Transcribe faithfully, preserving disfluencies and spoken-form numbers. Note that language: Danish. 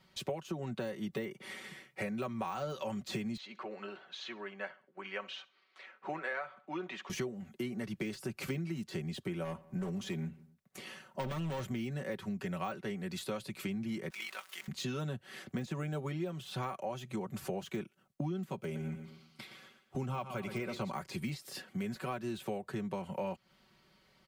Sportsugen, der i dag handler meget om tennisikonet Serena Williams. Hun er uden diskussion en af de bedste kvindelige tennisspillere nogensinde. Og mange må også mene, at hun generelt er en af de største kvindelige atleter gennem tiderne, men Serena Williams har også gjort en forskel uden for banen. Hun har prædikater som aktivist, menneskerettighedsforkæmper og